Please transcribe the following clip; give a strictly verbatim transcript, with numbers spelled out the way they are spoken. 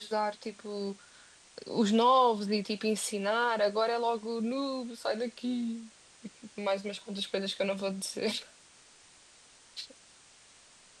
ajudar, tipo, os novos e, tipo, ensinar. Agora é logo noob, sai daqui. Mais umas quantas coisas que eu não vou dizer.